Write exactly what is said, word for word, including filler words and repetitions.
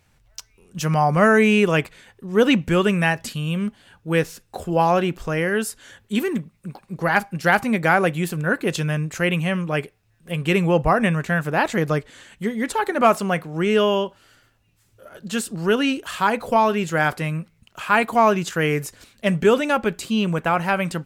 Jamal Murray, like really building that team with quality players, even gra- drafting a guy like Yusuf Nurkic and then trading him like and getting Will Barton in return for that trade. Like you're you're talking about some like real, just really high quality drafting, high quality trades, and building up a team without having to